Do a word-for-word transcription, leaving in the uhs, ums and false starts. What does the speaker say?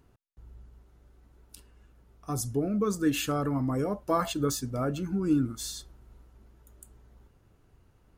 As bombas deixaram a maior parte da cidade em ruínas.